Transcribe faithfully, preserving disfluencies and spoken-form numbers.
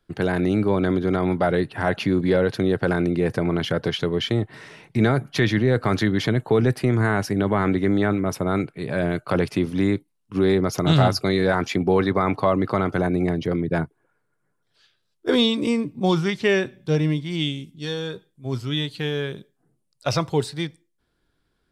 پلنینگ و نمیدونم برای هر کیو بی آرتون یه پلنینگ احتمالاً شاید داشته باشین. اینا چجوریه کانتریبیوشن کل تیم هست؟ اینا با هم دیگه میان مثلا کالکتیولی روی مثلا فرض کن یه همچین بوردی با هم کار میکنن، پلنینگ انجام میدن؟ ببین این موضوعی که داری میگی یه موضوعیه که اصلا پرسیدید